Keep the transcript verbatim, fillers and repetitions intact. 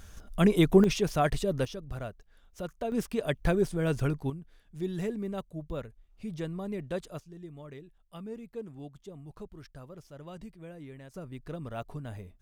आणि एकोणीसशे साठच्या दशकभरात सत्तावीस की अठ्ठावीस वेळा झळकून, विल्हेल्मिना कूपर ही जन्माने डच असलेली मॉडेल अमेरिकन वोगच्या मुखपृष्ठावर सर्वाधिक वेळा येण्याचा विक्रम राखून आहे.